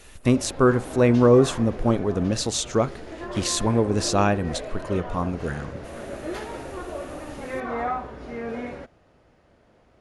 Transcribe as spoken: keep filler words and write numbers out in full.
Faint spurt of flame rose from the point where the missile struck. He swung over the side and was quickly upon the ground.